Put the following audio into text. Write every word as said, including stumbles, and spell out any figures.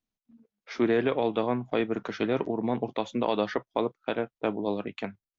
Шүрәле алдаган кайбер кешеләр урман уртасында адашып калып һәлак тә булалар икән.